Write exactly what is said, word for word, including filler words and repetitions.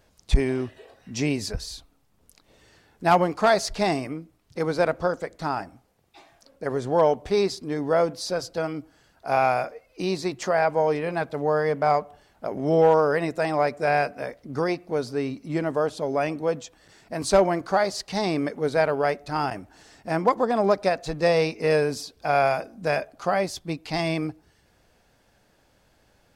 to Jesus. Now, when Christ came, it was at a perfect time. There was world peace, new road system, uh, easy travel. You didn't have to worry about uh, war or anything like that. Uh, Greek was the universal language. And so when Christ came, it was at a right time. And what we're going to look at today is uh, that Christ became